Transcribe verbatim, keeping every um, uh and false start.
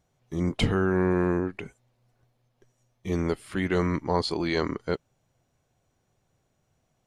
interred in the Freedom Mausoleum at